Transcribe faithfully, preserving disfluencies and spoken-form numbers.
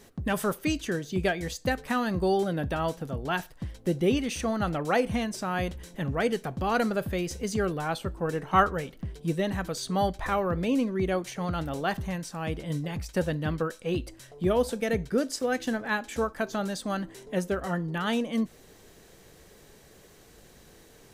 Now for features, you got your step count and goal in the dial to the left, the date is shown on the right hand side, and right at the bottom of the face is your last recorded heart rate. You then have a small power remaining readout shown on the left hand side and next to the number eight. You also get a good selection of app shortcuts on this one, as there are nine in